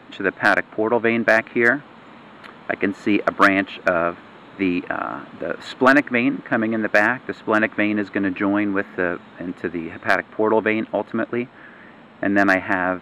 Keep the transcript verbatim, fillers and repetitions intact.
to the paddock portal vein back here. I can see a branch of the uh, the splenic vein coming in the back. The splenic vein is going to join with the into the hepatic portal vein ultimately, and then I have